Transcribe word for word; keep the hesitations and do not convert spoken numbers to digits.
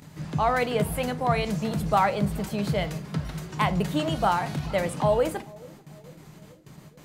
Already a Singaporean beach bar institution. At Bikini Bar, there is always a